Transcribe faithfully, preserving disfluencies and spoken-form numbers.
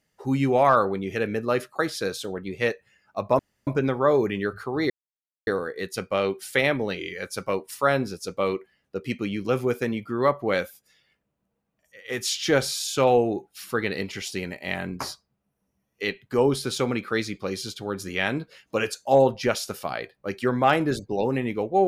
who you are when you hit a midlife crisis or when you hit a bump in the road in your career. It's about family. It's about friends. It's about the people you live with and you grew up with. It's just so friggin' interesting. And it goes to so many crazy places towards the end, but it's all justified. Like your mind is blown and you go, whoa,